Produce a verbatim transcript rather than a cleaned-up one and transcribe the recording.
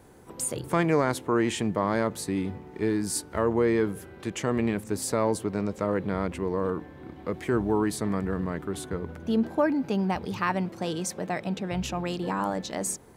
Final aspiration biopsy is our way of determining if the cells within the thyroid nodule are appear worrisome under a microscope. The important thing that we have in place with our interventional radiologists